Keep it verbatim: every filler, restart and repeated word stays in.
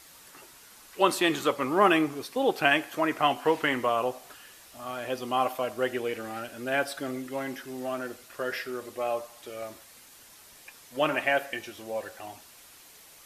Once the engine's up and running, this little tank, twenty pound propane bottle, uh, has a modified regulator on it, and that's going, going to run at a pressure of about uh, one and a half inches of water column.